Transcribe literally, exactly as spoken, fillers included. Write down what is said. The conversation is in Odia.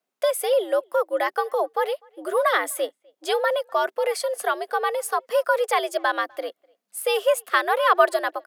ତେ ସେଇ ଲୋକ ଗୁଡ଼ାକଙ୍କ ଉପରେ ଘୃଣା ଆସେ ଯେଉଁମାନେ କର୍ପୋରେସନ ଶ୍ରମିକମାନେ ସଫେଇ କରି ଚାଲିଯିବା ମାତ୍ରେ ସେହି ସ୍ଥାନରେ ଆବର୍ଜନା ପକା